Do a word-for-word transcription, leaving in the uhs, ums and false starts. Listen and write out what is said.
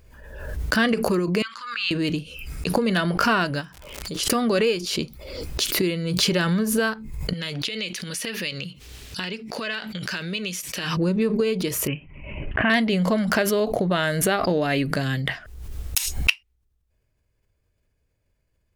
kandi kuruga enkumi ibiri ikumi na mukaaga ekitongore eki kitwire nikiramuza na Janet Museveni arikukora nka minisita w'ebyobwegyese kandi nk'omukazi w'okubanza owa Uganda.